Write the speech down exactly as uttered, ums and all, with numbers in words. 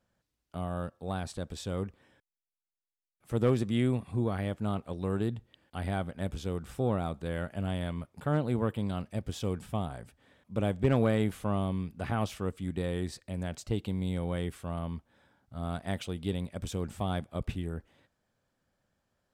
our last episode. For those of you who I have not alerted, I have an episode four out there, and I am currently working on episode five. But I've been away from the house for a few days, and that's taken me away from uh, actually getting episode five up here.